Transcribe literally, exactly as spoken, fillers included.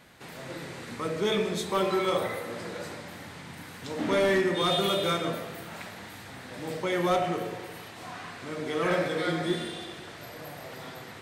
బద్వేల్ మున్సిపాలిటీలో ముప్పై ఐదు వార్డులకు గాను ముప్పై వార్డులు మేము గెలవడం జరిగింది.